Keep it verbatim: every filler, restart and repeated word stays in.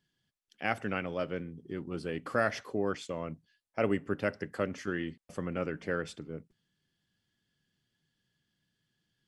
After nine eleven, it was a crash course on how do we protect the country from another terrorist event.